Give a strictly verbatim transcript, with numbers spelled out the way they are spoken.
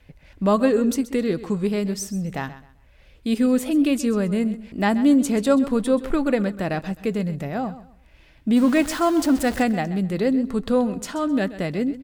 먹을 음식들을 구비해 놓습니다. 이후 생계 지원은 난민 재정 보조 프로그램에 따라 받게 되는데요. 미국에 처음 정착한 난민들은 보통 처음 몇 달은